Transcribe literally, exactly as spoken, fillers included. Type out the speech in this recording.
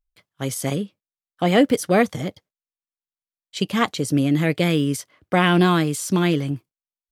I say. I hope it's worth it. She catches me in her gaze, brown eyes smiling.